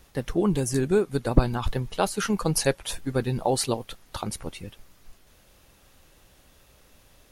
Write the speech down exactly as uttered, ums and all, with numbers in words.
Der Ton der Silbe wird dabei nach dem klassischen Konzept über den Auslaut transportiert.